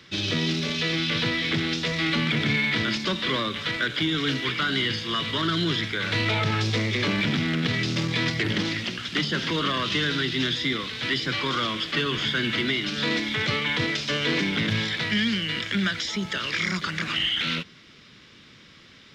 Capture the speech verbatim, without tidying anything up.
Stop Rock, aquí l'important és la bona música. Deixa córrer la teva imaginació, deixa córrer els teus sentiments. Mmm, m'excita el rock and roll.